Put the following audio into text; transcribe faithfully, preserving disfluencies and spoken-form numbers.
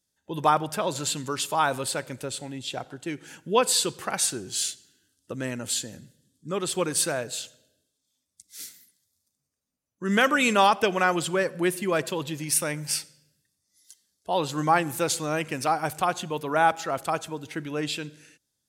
Well, the Bible tells us in verse five of Second Thessalonians chapter two, what suppresses the man of sin? Notice what it says. Remember ye not that when I was with you, I told you these things? Paul is reminding the Thessalonians, I've taught you about the rapture, I've taught you about the tribulation.